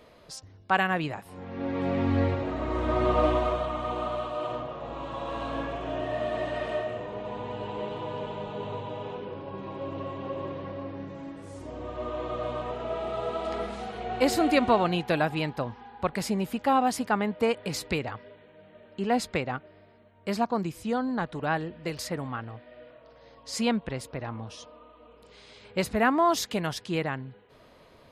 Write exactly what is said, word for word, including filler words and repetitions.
para Navidad. Es un tiempo bonito el Adviento, porque significa básicamente espera. Y la espera es la condición natural del ser humano. Siempre esperamos. Esperamos que nos quieran,